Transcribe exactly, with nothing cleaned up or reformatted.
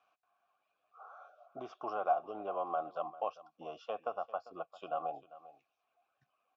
Disposarà d'un llavamans amb post i aixeta de fàcil accionament.